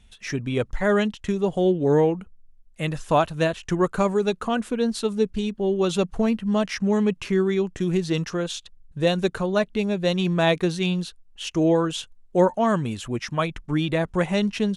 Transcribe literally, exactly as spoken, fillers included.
should be apparent to the whole world, and thought that to recover the confidence of the people was a point much more material to his interest than the collecting of any magazines, stores, or armies which might breed apprehensions